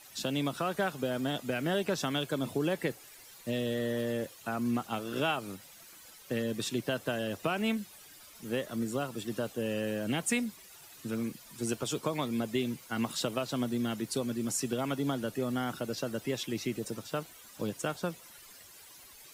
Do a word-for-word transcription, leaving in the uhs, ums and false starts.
שנים אחר כך, באמר... באמריקה, שאמריקה מחולקת, אה, המערב אה, בשליטת היפנים, והמזרח בשליטת אה, הנאצים, ו... וזה פשוט, קודם כל מדהים, המחשבה שם מדהימה, הביצוע מדהים, הסדרה מדהימה, לדעתי עונה חדשה, לדעתי השלישית יוצאת עכשיו, או יצא עכשיו,